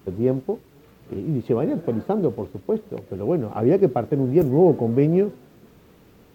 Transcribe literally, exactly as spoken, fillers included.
tiempo y se van actualizando, por supuesto, pero bueno, había que pactar un día un nuevo convenio